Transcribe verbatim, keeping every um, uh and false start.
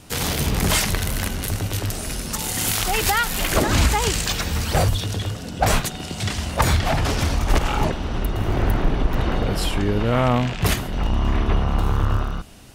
Stay back! It's not safe! Let's figure it out.